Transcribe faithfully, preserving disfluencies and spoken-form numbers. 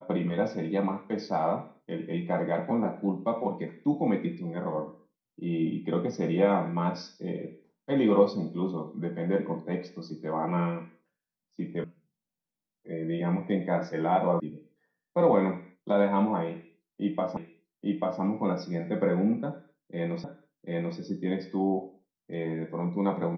primera sería más pesada, el, el cargar con la culpa porque tú cometiste un error. Y creo que sería más eh, peligroso incluso, depende del contexto, si te van a, si te, eh, digamos que encarcelar o algo. Pero bueno, la dejamos ahí y, pasa- y pasamos con la siguiente pregunta. Eh, no sé, eh, no sé si tienes tú eh, de pronto una pregunta.